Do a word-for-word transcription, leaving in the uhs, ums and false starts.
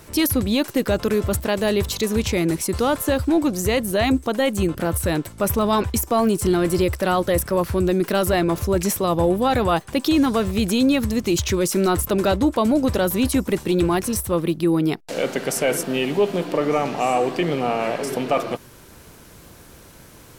Те субъекты, которые пострадали в чрезвычайных ситуациях, могут взять займ под один процент. По словам исполнительного директора Алтайского фонда микрозаймов Владислава Уварова, такие нововведения в две тысячи восемнадцатом году помогут развитию предпринимательства в регионе. Это касается не льготных программ, а вот именно стандартных.